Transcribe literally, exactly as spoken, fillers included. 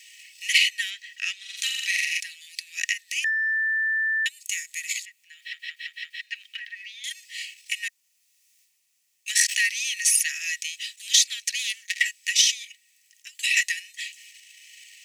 نحن عم نطبق هذا الموضوع قد ايه نستمتع برحلتنا، مقررين انه مختارين السعادة ومش ناطرين لحتى شيء أو حدا